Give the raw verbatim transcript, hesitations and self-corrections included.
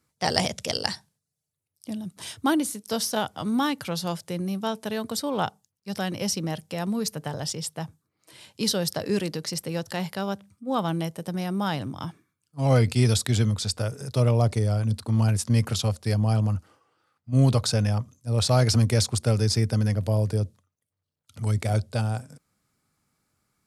tällä hetkellä. Kyllä. Mainitsit tuossa Microsoftin, niin Valtteri, onko sulla jotain esimerkkejä muista tällaisista isoista yrityksistä, jotka ehkä ovat muovanneet tätä meidän maailmaa? Oi, kiitos kysymyksestä todellakin. Ja nyt kun mainitsit Microsoftin ja maailman muutoksen ja, ja tuossa aikaisemmin keskusteltiin siitä, miten valtiot voi käyttää